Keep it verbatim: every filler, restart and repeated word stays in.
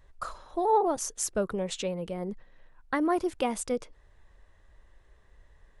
"Course," spoke Nurse Jane again. "I might have guessed it."